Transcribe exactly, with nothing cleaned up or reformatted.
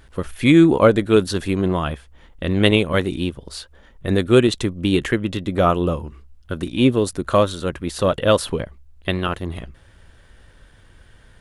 For few are the goods of human life, and many are the evils. And the good is to be attributed to God alone. Of the evils, the causes are to be sought elsewhere, and not in him.